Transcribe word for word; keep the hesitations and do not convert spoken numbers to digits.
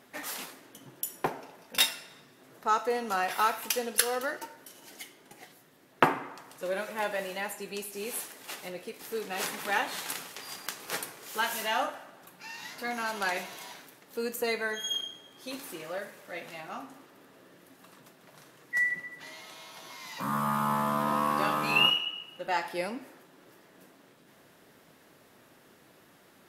Pop in my oxygen absorber so we don't have any nasty beasties, and to keep the food nice and fresh. Flatten it out. Turn on my Food Saver heat sealer right now. Don't need the vacuum.